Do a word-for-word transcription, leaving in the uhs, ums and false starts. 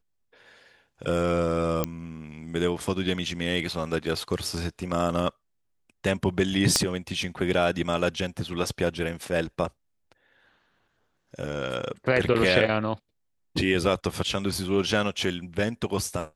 Ehm, vedevo foto di amici miei che sono andati la scorsa settimana. Tempo bellissimo, venticinque gradi, ma la gente sulla spiaggia era in felpa. Eh, Freddo Perché, l'oceano. sì, esatto, affacciandosi sull'oceano c'è il vento costante